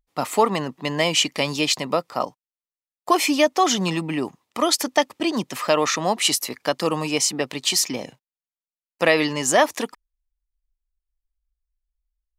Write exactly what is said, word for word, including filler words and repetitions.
по форме напоминающий коньячный бокал. Кофе я тоже не люблю, просто так принято в хорошем обществе, к которому я себя причисляю. Правильный завтрак